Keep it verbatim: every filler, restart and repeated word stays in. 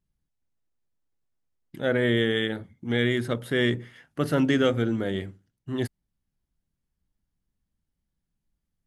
अरे, मेरी सबसे पसंदीदा फिल्म है ये।